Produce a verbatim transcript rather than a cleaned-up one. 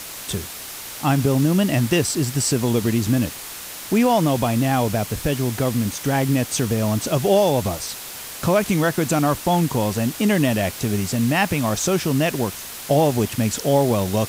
to. I'm Bill Newman, and this is the Civil Liberties Minute. We all know by now about the federal government's dragnet surveillance of all of us, collecting records on our phone calls and internet activities and mapping our social networks, all of which makes Orwell look